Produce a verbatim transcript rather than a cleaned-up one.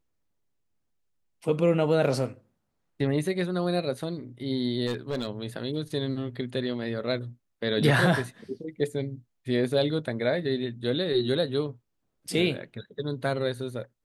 Fue por una buena razón. Si me dice que es una buena razón y eh, bueno, mis amigos tienen un criterio medio raro, pero yo creo que Ya, si, dice que es un- si es algo tan grave, yo, diré- yo le, yo le ayudo. O sea, Sí. que le den un tarro de esos